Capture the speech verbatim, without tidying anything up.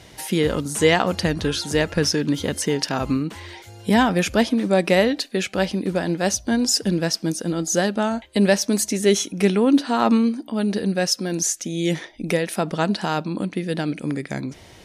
viel und sehr authentisch, sehr persönlich erzählt haben. Ja, wir sprechen über Geld, wir sprechen über Investments, Investments in uns selber, Investments, die sich gelohnt haben und Investments, die Geld verbrannt haben und wie wir damit umgegangen sind.